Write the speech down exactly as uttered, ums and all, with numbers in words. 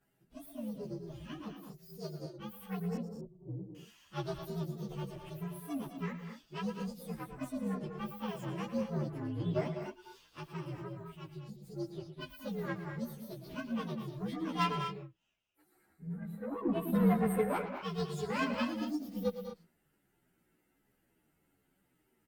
Avec joie,